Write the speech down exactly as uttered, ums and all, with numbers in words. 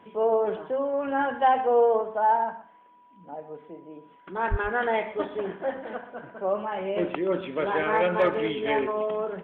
Fortuna da cosa? Mai così dice. Mamma non è così. Come è? Oggi, oggi facciamo una grande